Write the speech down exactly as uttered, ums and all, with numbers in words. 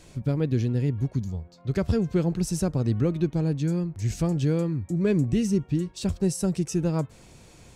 peut permettre de générer beaucoup de ventes. Donc après, vous pouvez remplacer ça par des blocs de palladium, du findium ou même des épées, sharpness cinq, et cetera.